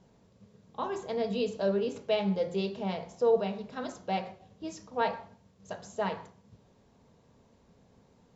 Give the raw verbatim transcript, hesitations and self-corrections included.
All his energy is already spent in the daycare, so when he comes back he's quite subside